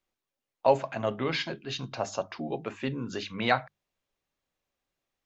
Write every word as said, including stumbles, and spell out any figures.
Auf einer durchschnittlichen Tastatur befinden sich mehr